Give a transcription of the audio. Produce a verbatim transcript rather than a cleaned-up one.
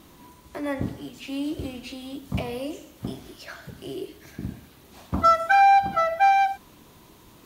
and then E G, E G, A, E, E.